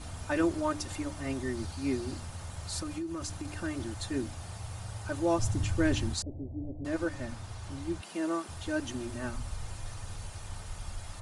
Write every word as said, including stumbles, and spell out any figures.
I don't want to feel angry with you, so you must be kinder too. I've lost a treasure such as you have never had, and you cannot judge me now.